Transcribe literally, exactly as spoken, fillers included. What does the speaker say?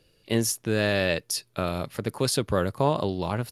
is that uh, for the Callisto Protocol, a lot of